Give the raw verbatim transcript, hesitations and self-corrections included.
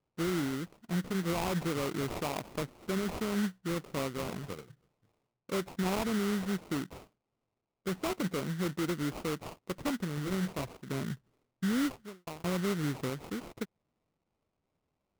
breathe, and congratulate yourself for finishing your program. It's not an easy feat. The second thing would be to research the company you're interested in. Use reliable resources to